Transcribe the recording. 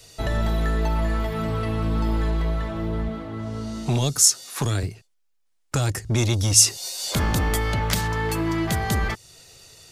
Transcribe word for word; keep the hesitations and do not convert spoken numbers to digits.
Макс Фрай. Так берегись.